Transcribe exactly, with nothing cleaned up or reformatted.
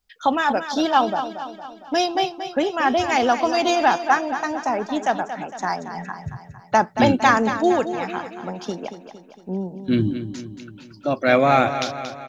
เขามาแบบที่เราแบบไม่ไม่เฮ้ยมาได้ไงเราก็ไม่ได้แบบตั้งตั้งใจที่จะแบบหายใจนะคะแต่เป็นการพูดเนี่ยค่ะบางทีอ่ะอืมก็แปลว่า